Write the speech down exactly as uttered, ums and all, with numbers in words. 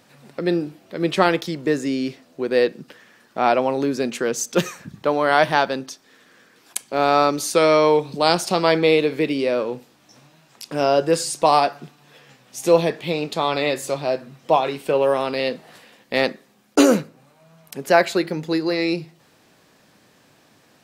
I've been I've been trying to keep busy with it. Uh, I don't want to lose interest. Don't worry, I haven't. Um, so last time I made a video, uh, this spot still had paint on it, still had body filler on it, and it's actually completely